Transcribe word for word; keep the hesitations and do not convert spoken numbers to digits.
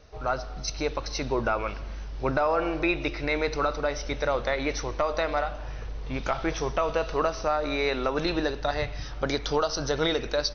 राजकीय पक्षी godown. Godown भी दिखने में थोड़ा थोड़ा इसकी तरह होता है। ये छोटा होता है हमारा, ये काफी छोटा होता है, थोड़ा सा ये लवली भी लगता है, बट ये थोड़ा सा जंगली लगता है।